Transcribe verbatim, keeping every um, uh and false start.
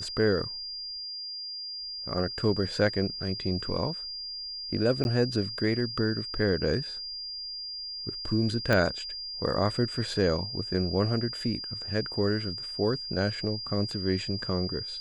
Sparrow. On October second, nineteen twelve, eleven heads of greater bird of paradise, with plumes attached, were offered for sale within one hundred feet of the headquarters of the fourth National Conservation Congress.